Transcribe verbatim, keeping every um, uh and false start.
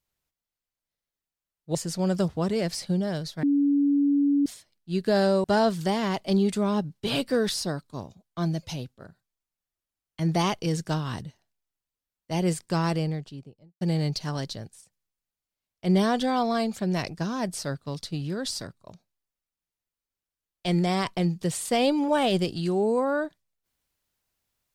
This is one of the what ifs. Who knows, right? You go above that and you draw a bigger circle on the paper. And that is God. That is God energy, the infinite intelligence. And now draw a line from that God circle to your circle. And that, and the same way that your